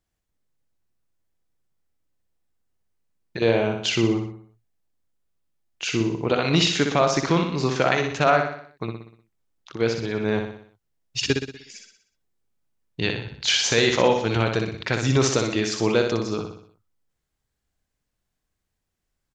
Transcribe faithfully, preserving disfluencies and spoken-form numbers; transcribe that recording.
Ja, true, true. Oder nicht für ein paar Sekunden, so für einen Tag und du wärst Millionär. Ich finde, yeah, safe auch, wenn du halt in Casinos dann gehst, Roulette und so.